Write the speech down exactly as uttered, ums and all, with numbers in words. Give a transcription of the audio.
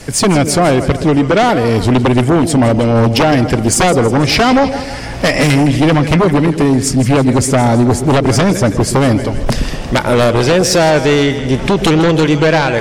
Sezione nazionale del Partito Liberale, su Liberi tivù, insomma l'abbiamo già intervistato, lo conosciamo e, e gli chiediamo anche lui ovviamente il significato di questa, di questa, della presenza in questo evento. Ma la presenza di, di tutto il mondo liberale